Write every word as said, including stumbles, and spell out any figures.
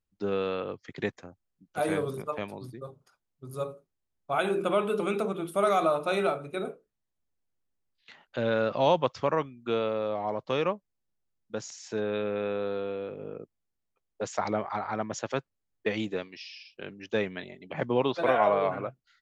فكرتها. انت ايوه فاهم فاهم بالظبط قصدي؟ بالظبط بالظبط. وعلي انت برضو، طب انت كنت بتتفرج على طايرة قبل كده؟ اه آه، بتفرج آه على طايرة، بس آه بس على على على مسافات بعيدة، مش مش دايما يعني. بحب برضه اتفرج على سريع قوي على يعني.